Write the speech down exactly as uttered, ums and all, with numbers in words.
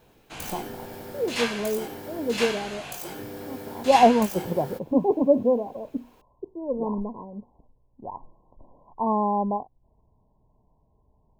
Kind of. He was just late. He was good at it. Okay. Yeah, he was good at it. He was good at it. He was running behind. Yeah. Um,